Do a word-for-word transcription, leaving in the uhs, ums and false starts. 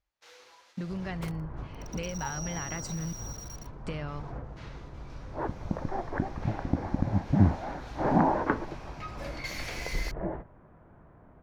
누군가는 내 마음을 알아주는 때요.